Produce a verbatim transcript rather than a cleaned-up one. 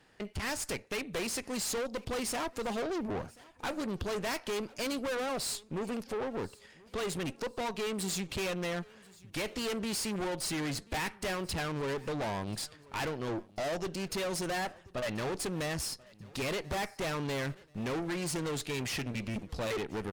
fantastic. They basically sold the place out for the Holy War. I wouldn't play that game anywhere else moving forward. Play as many football games as you can there. Get the N B C World Series back downtown where it belongs. I don't know all the details of that, but I know it's a mess. Get it back down there. No reason those games shouldn't be being played at River